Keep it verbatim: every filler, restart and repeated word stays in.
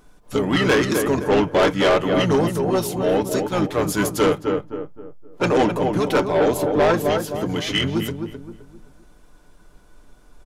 The relay is controlled by the Arduino through a small signal transistor. An old computer power supply feeds the machine with